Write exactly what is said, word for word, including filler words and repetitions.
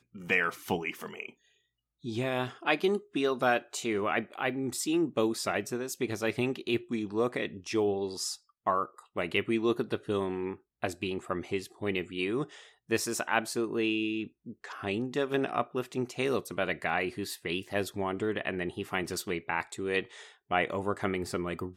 there fully for me. Yeah, I can feel that too. I, I'm seeing both sides of this because I think if we look at Joel's arc, like if we look at the film as being from his point of view, this is absolutely kind of an uplifting tale. It's about a guy whose faith has wandered and then he finds his way back to it by overcoming some like